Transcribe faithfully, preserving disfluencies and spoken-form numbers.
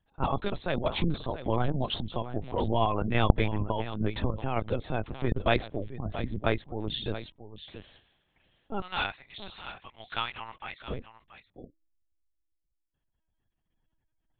Uh, I've got to say, watching the softball, I haven't watched some softball for a while, and now being involved in the Tour Car, I've got to say I prefer the baseball. I think the baseball is just, I don't know, I think it's just a bit more going on in baseball.